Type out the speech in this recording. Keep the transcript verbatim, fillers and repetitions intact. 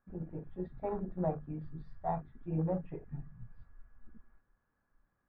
Working pictures tended to make use of stacked geometric patterns.